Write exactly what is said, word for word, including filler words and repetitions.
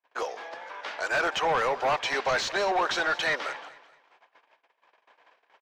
An editorial brought to you by Snailworks Entertainment.